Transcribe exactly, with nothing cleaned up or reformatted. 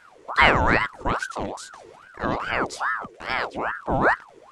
Direct questions.